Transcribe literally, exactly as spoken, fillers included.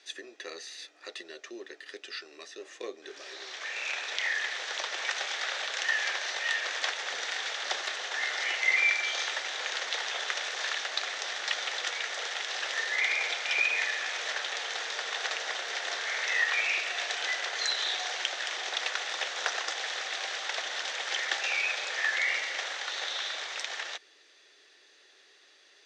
Des Winters hat die Natur der kritischen Masse folgende Meinung.